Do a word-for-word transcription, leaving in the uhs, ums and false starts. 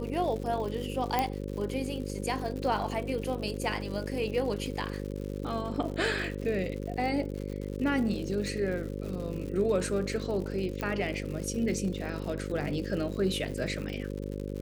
我约我朋友，我就是说，哎，我最近指甲很短，我还没有做美甲，你们可以约我去打。哦，对，哎，那你就是嗯，如果说之后可以发展什么新的兴趣爱好出来，你可能会选择什么呀？